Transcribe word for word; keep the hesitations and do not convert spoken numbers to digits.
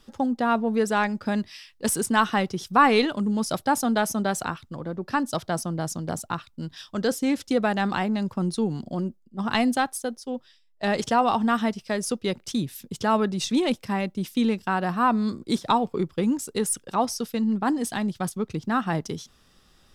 Punkt da, wo wir sagen können, es ist nachhaltig, weil, und du musst auf das und das und das achten oder du kannst auf das und das und das achten. Und das hilft dir bei deinem eigenen Konsum. Und noch ein Satz dazu. Ich glaube, auch Nachhaltigkeit ist subjektiv. Ich glaube, die Schwierigkeit, die viele gerade haben, ich auch übrigens, ist rauszufinden, wann ist eigentlich was wirklich nachhaltig.